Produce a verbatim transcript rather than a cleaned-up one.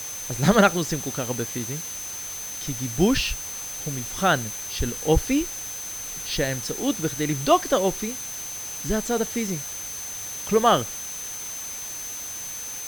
אז למה אנחנו עושים כל כך הרבה פיזי? כי גיבוש הוא מבחן של אופי, שהאמצעות בכדי לבדוק את האופי זה הצד הפיזי. כלומר,